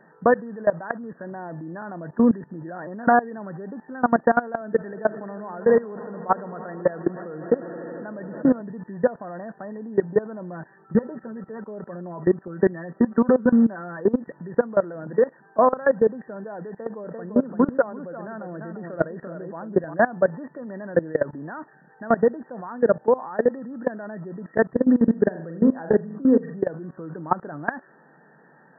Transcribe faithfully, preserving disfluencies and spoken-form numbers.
But இதில் bad news என்ன அப்படின்னா நம்ம டூன் டிஸ்னிக்கு தான். என்னடா இது நம்ம ஜெட்டிக்ஸில் நம்ம சேனலில் வந்து டெலிகாஸ்ட் பண்ணணும், அதிலே ஒருத்தரும் பார்க்க மாட்டாங்களே அப்படின்னு சொல்லிட்டு நம்ம டிஸ்னி வந்துட்டு ஸ்விட்ச் ஆஃப் ஆனோடனே ஃபைனலி எப்படியாவது நம்ம ஜெட்டிக்ஸ் வந்து டேக் ஓவர் பண்ணணும் அப்படின்னு சொல்லிட்டு நினச்சி டூ தௌசண்ட் எயிட் டிசம்பரில் வந்துட்டு ஓவரால் ஜெட்டிக்ஸ் வந்து அப்படியே டேக் ஓவர் பண்ணி முழுசாக வந்து பார்த்தீங்கன்னா நம்ம ஜெட்டிக்ஸோட ரைட்ஸ் வந்து வாங்கிடுறாங்க. பட் திஸ் டைம் என்ன நடக்குது அப்படின்னா நம்ம ஜெட்டிக்ஸை வாங்குறப்போ ஆல்ரெடி ரீபிராண்டான ஜெட்டிக்ஸை திரும்பி ரீபிராண்ட் பண்ணி அதை டிஸ்னி எக்ஸ்டி அப்படின்னு சொல்லிட்டு மாற்றுறாங்க.